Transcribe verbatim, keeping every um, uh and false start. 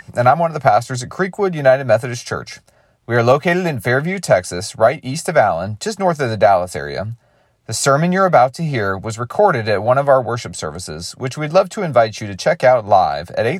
and I'm one of the pastors at Creekwood United Methodist Church. We are located in Fairview, Texas, right east of Allen, just north of the Dallas area. The sermon you're about to hear was recorded at one of our worship services, which we'd love to invite you to check out live at eight